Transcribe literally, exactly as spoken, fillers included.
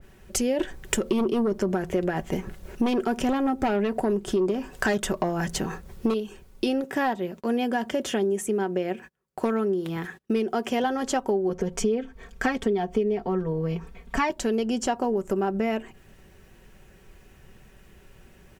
tir to in iwuotho bathe bathe. Min Okela noparore kuom kinde kaito owacho ni in kare onego aket ranyisi maber koro ng'iya. Min Okela nochako wuotho tir kaito nyathine oluwe. Kaito ne gichako wuotho maber